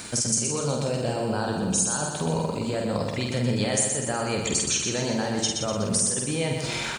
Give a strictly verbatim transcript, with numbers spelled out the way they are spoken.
sam sigurno, to je da u narednom satu jedno od pitanja jeste da li je prisluškivanje najveći problem Srbije,